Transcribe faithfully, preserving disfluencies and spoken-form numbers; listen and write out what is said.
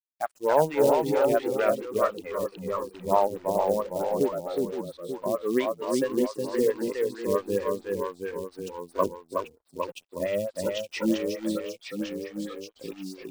After all the old years around the arcade, the young ball of all and all and all, the reapers and listeners and listeners are there, there, there, there, there,